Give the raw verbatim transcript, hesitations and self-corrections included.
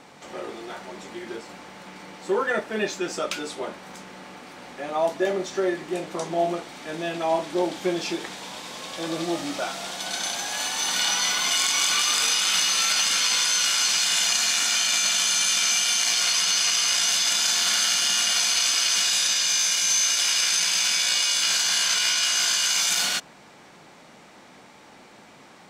better than that one to do this. So we're going to finish this up this way. And I'll demonstrate it again for a moment, and then I'll go finish it, and then we'll be back.